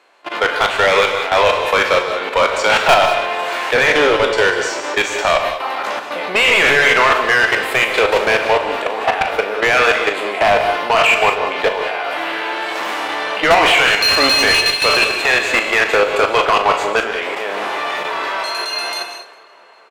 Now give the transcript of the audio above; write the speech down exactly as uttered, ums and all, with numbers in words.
the country I live in. I love the place I live in, but uh, getting into the winter is, is tough. Maybe a very North American thing to lament what we don't have, and the reality is we have much more than we don't have. You're always trying to improve things, but there's a tendency again to, to look on what's limiting.